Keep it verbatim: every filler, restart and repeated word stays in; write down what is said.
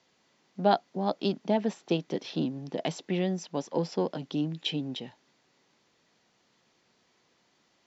but while it devastated him the experience was also a game changer